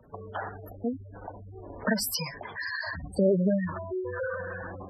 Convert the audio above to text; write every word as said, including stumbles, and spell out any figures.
Прости, я знаю.